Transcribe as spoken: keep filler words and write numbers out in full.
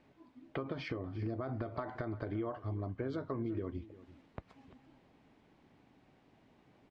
Tot això llevat de pacte anterior amb l'empresa que el millori.